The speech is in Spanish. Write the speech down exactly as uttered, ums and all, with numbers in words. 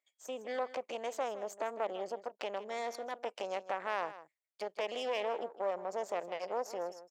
Si lo que tienes ahí no es tan valioso, ¿por qué no me das una pequeña tajada? Yo te libero y podemos hacer negocios.